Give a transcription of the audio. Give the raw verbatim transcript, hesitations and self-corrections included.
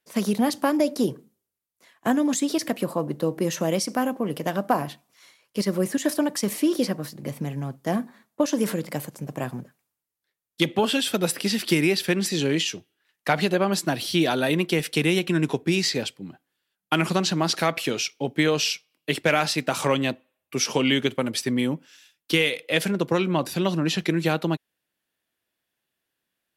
θα γυρνάς πάντα εκεί. Αν όμως είχες κάποιο χόμπι το οποίο σου αρέσει πάρα πολύ και τα αγαπάς και σε βοηθούσε αυτό να ξεφύγεις από αυτή την καθημερινότητα, πόσο διαφορετικά θα ήταν τα πράγματα. Και πόσες φανταστικές ευκαιρίες φέρνει στη ζωή σου. Κάποια τα είπαμε στην αρχή, αλλά είναι και ευκαιρία για κοινωνικοποίηση, ας πούμε. Αν ερχόταν σε εμάς κάποιος, ο οποίος έχει περάσει τα χρόνια του σχολείου και του πανεπιστημίου και έφερνε το πρόβλημα ότι θέλω να γνωρίσω καινούργια άτομα.